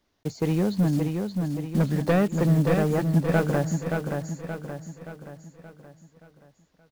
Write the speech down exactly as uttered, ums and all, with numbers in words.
Серьезно, серьезно, наблюдается невероятный прогресс.